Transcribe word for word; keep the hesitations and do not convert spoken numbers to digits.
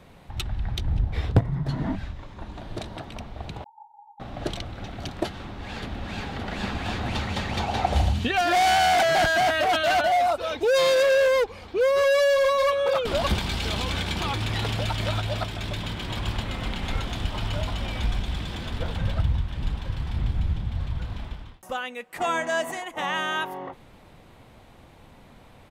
Buying a car doesn't have